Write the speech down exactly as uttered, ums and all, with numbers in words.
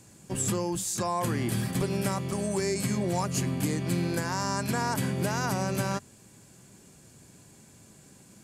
So sorry, but not the way you want. You're getting nah, nah, nah, nah.